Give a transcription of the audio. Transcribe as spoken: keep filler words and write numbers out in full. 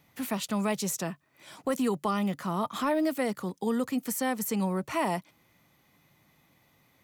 Professional Register. Whether you're buying a car, hiring a vehicle, or looking for servicing or repair,